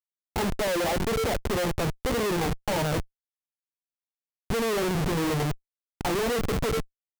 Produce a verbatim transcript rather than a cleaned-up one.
And so I looked up to them from sitting in my car, getting ready to go in. I wanted to put